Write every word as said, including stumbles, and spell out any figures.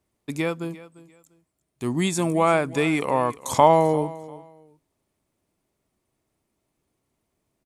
together, the reason why they are called